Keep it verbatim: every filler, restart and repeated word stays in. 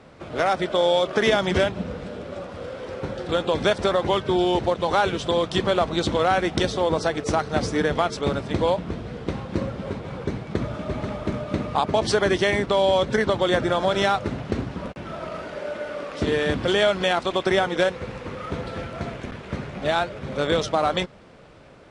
Γράφει το τρία μηδέν. Αυτό είναι το δεύτερο γκολ του Πορτογάλιου στο κύπελλο που είχε σκοράρει και στο δασάκι της Άχνας στη ρεβάνση με τον Εθνικό. Απόψε πετυχαίνει το τρίτο γκολ για την Ομόνοια. Και πλέον με αυτό το τρία μηδέν, εάν βεβαίως παραμείνει